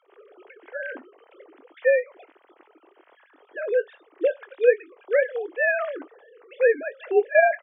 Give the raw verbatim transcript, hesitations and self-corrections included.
Okay. Now let's let the click rifle down. Play my toolpath.